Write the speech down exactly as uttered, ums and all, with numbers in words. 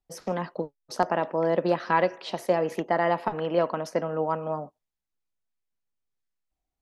es una excusa para poder viajar, ya sea visitar a la familia o conocer un lugar nuevo.